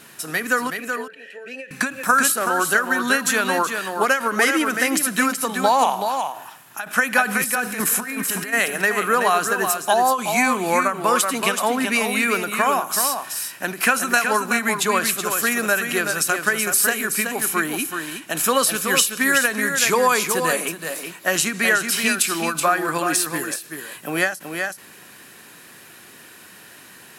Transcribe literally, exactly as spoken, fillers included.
So maybe they're looking, maybe they're looking for being a good person, or their religion, or whatever, maybe even things to do with the law. I pray, God, you set them free today, and they would realize that it's all you, Lord. Our boasting can only be in you and the cross. And because of that, Lord, we rejoice for the freedom that it gives us. I pray you would set your people free and fill us with your spirit and your joy today as you be our teacher, Lord, by your Holy Spirit. And we ask, and we ask.